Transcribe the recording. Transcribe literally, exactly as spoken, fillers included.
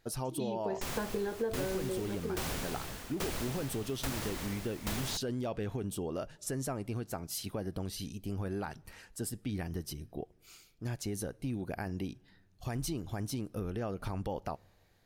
操作哦，不混浊也蛮难的啦。如果不混浊，就是你的鱼的鱼身要被混浊了，身上一定会长奇怪的东西，一定会烂，这是必然的结果。那接着第五个案例，环境环境饵料的 combo 到。